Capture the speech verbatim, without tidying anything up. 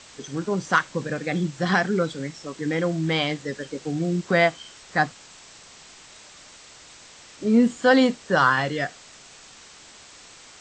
ci ho voluto un sacco per organizzarlo, ci ho messo più o meno un mese, perché comunque in solitaria